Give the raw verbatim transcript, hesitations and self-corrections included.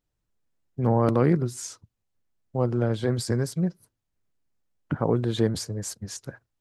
نوع لايلز ولا جيمس نيسميث؟ هقول جيمس نيسميث ده.